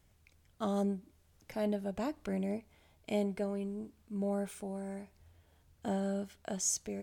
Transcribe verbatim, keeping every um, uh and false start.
on kind of a back burner and going more for of a spirit